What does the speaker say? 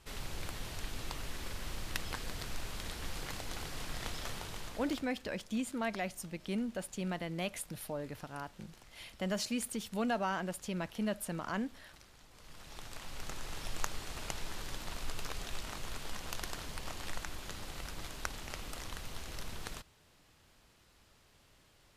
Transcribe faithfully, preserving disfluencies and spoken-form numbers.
Und ich möchte euch diesmal gleich zu Beginn das Thema der nächsten Folge verraten. Denn das schließt sich wunderbar an das Thema Kinderzimmer an.